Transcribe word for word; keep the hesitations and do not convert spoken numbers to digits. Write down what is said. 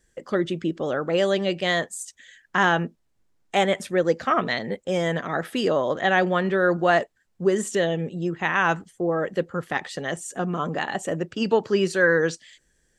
clergy people are railing against. Um, and it's really common in our field. And I wonder what wisdom you have for the perfectionists among us and the people pleasers